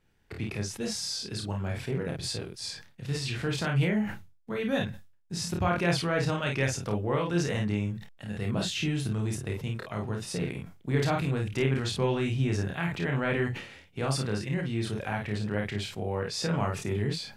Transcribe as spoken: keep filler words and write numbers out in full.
because this is one of my favorite episodes. If this is your first time here, where you been? This is the podcast where I tell my guests that the world is ending and that they must choose the movies that they think are worth saving. We are talking with David Rispoli. He is an actor and writer. He also does interviews with actors and directors for Cinemark Theaters.